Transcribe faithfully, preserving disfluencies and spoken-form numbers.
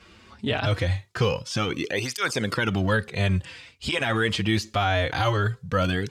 Yeah. Okay, cool. So he's doing some incredible work. And he and I were introduced by our brother